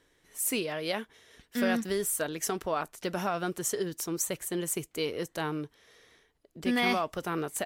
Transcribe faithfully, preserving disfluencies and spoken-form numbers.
serie för mm. att visa liksom på att det behöver inte se ut som Sex and the City, utan det Nej. kan vara på ett annat sätt.